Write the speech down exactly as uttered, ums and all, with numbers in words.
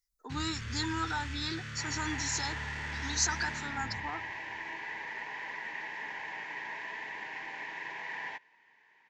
rue d'Émerainville, soixante-dix-sept mille cent quatre-vingt-trois.